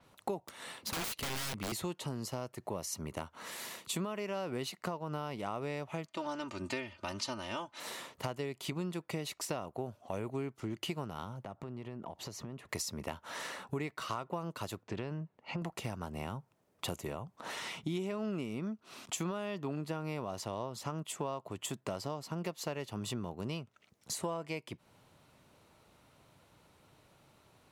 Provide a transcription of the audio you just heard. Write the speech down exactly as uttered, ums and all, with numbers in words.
꼭 성시경의 미소천사 듣고 왔습니다. 주말이라 외식하거나 야외 활동하는 분들 많잖아요. 다들 기분 좋게 식사하고 얼굴 붉히거나 나쁜 일은 없었으면 좋겠습니다. 우리 가광 가족들은 행복해야만 해요. 저도요. 이혜웅님, 주말 농장에 와서 상추와 고추 따서 삼겹살에 점심 먹으니 수학의 기